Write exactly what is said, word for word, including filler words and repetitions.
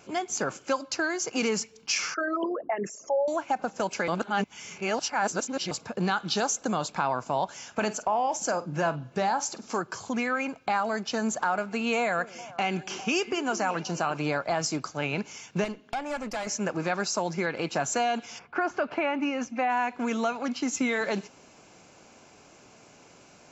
or filters. It is true and full HEPA filtration. Not just the most powerful, but it's also the best for clearing allergens out of the air and keeping those allergens out of the air as you clean than any other Dyson that we've ever sold here at H S N. Crystal Candy is back. We love it when she's here. And